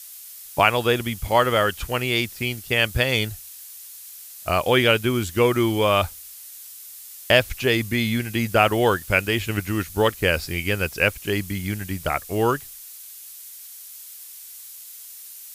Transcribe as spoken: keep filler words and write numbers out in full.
Final day to be part of our twenty eighteen campaign. Uh, all you got to do is go to uh, F J B unity dot org, Foundation of Jewish Broadcasting. Again, that's F J B unity dot org.